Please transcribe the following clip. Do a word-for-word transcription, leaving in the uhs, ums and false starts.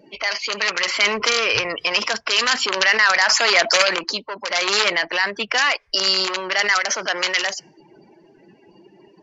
estar siempre presente en, en estos temas, y un gran abrazo y a todo el equipo por ahí en Atlántica, y un gran abrazo también a las